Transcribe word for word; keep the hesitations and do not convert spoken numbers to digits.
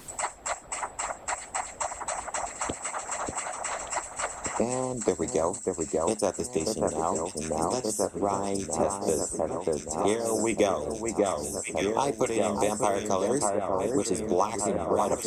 And there we go, there we go. It's at the station now. now. Let's ride test this. Here we go, we go. I put it in vampire colors, which is black and white.